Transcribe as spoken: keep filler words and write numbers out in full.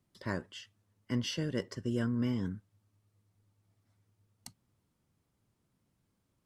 pouch and showed it to the young man.